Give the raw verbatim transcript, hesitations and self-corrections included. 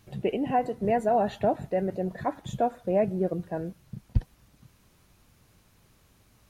Beinhaltet mehr Sauerstoff, der mit dem Kraftstoff reagieren kann.